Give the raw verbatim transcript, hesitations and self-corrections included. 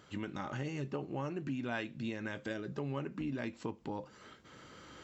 argument that, hey, I don't want to be like the N F L, I don't want to be like football.